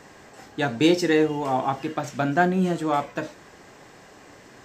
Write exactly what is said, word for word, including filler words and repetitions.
या बेच रहे हो, आपके पास बंदा नहीं है जो आप तक